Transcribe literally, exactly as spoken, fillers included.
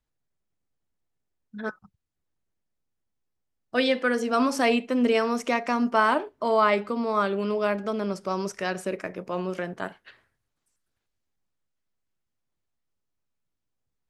Ajá. Oye, pero si vamos ahí, ¿tendríamos que acampar o hay como algún lugar donde nos podamos quedar cerca que podamos rentar?